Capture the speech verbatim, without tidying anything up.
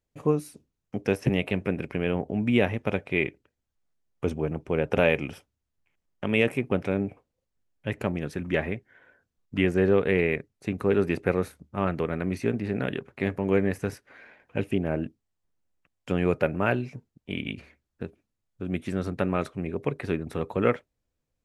hijos, entonces tenía que emprender primero un viaje para que, pues bueno, pudiera traerlos. A medida que encuentran el camino hacia el viaje, diez de lo- eh, cinco de los diez perros abandonan la misión, dicen, no, yo por qué me pongo en estas, al final yo no vivo tan mal y eh, los michis no son tan malos conmigo porque soy de un solo color.